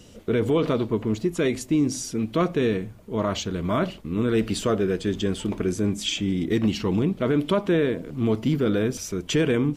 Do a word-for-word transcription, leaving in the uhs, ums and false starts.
Revolta, după cum știți, a extins în toate orașele mari. În unele episoade de acest gen sunt prezenți și etnici români. Avem toate motivele să cerem